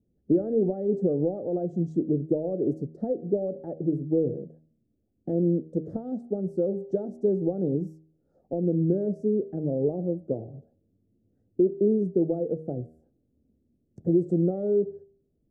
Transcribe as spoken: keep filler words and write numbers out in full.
The only way to a right relationship with God is to take God at his word and to cast oneself, just as one is, on the mercy and the love of God. It is the way of faith. It is to know